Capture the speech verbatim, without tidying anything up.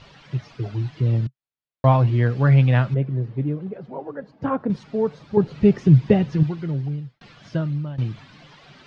It's the weekend. We're all here. We're hanging out, making this video. And guess what? We're going to talking sports, sports picks, and bets, and we're going to win some money.